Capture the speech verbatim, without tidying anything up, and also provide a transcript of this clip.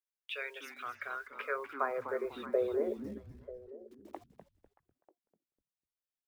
Jonas Parker killed by a British bayonet.